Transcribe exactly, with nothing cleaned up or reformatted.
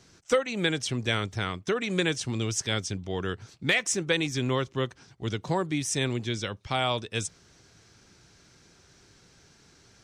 thirty minutes from downtown, thirty minutes from the Wisconsin border. Max and Benny's in Northbrook, where the corned beef sandwiches are piled as